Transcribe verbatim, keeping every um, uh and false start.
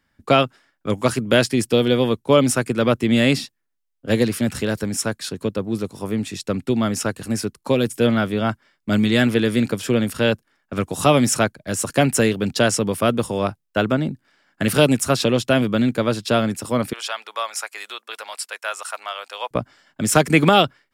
מוכר, אבל כל כך התביישתי להסתובב לעבור, וכל המשחק התלבטתי מי האיש. רגע לפני תחילת המשחק, שריקות הבוז לכוכבים שהשתמטו מהמשחק, הכניסו את כל האצטדיון לאווירה, מלמיליאן ולוין כבשו לנבחרת, אבל כוכב המשחק היה שחקן צעיר בן תשע עשרה בהופעת בכורה, טל בנין. הנבחרת ניצחה שלוש שתיים ובנין כבש את שער הניצחון, אפילו שהיה מדובר במשחק ידידות, ברית המועצות הייתה אז אחת מאריות אירופה. המשחק נגמר,